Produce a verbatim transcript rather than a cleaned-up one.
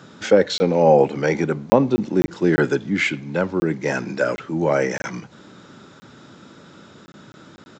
effects and all, to make it abundantly clear that you should never again doubt who I am.